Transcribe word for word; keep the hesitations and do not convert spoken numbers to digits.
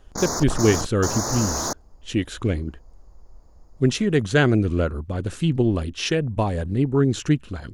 "Step this way, sir, if you please," she exclaimed. When she had examined the letter by the feeble light shed by a neighboring street lamp,